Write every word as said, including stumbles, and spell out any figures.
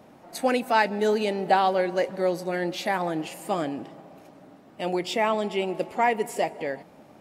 twenty-five million dollars Let Girls Learn Challenge Fund. And we're challenging the private sector